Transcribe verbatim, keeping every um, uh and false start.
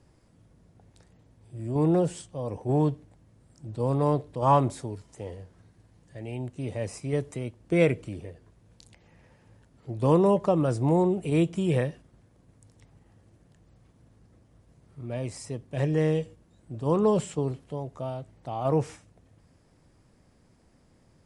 यूनुस और हूद दोनों तमाम सूरतें हैं, यानी इनकी हैसियत एक पेयर की है। दोनों का मज़मून एक ही है। मैं इससे पहले दोनों सूरतों का तारुफ